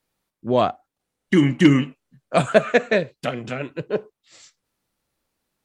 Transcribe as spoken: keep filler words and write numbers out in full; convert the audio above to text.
What? Dun dun. Dun dun.